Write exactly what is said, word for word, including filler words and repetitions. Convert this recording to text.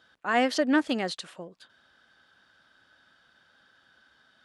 I have said nothing as to fault.